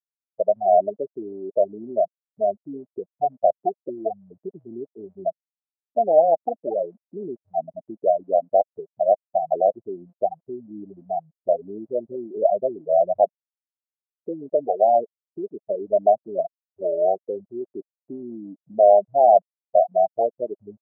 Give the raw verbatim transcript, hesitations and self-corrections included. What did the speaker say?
แต่ปัญหามันก็คือตอนนี้เนี่ยงานที่เกี่ยวข้องกับผู้ป่วยที่เป็นมนุษย์เองเนี่ยต้องบอกว่าผู้ป่วยไม่มีทางนะครับที่จะยอมรับผลการรักษาและคือการที่ดีหรือไม่เหล่านี้เพื่อนที่ เอ ไอ ได้อยู่แล้วนะครับซึ่งต้องบอกว่าธุรกิจของอีลอนมัสก์เนี่ยโหเป็นธุรกิจที่มองภาพอนาคตก็จะเป็น